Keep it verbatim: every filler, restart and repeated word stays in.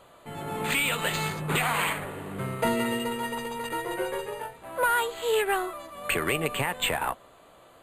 Feel this. Yeah. My hero. Purina Cat Chow.